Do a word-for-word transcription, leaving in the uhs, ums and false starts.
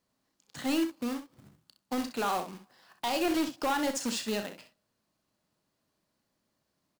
Trinken und Glauben. Eigentlich gar nicht so schwierig.